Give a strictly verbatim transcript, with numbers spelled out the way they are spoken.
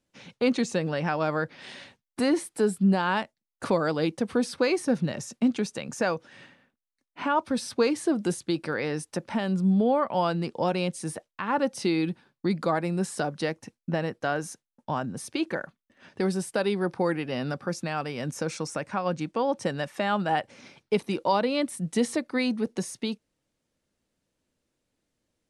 Interestingly, however, this does not correlate to persuasiveness. Interesting. So how persuasive the speaker is depends more on the audience's attitude regarding the subject than it does on the speaker. There was a study reported in the Personality and Social Psychology Bulletin that found that if the audience disagreed with the speaker,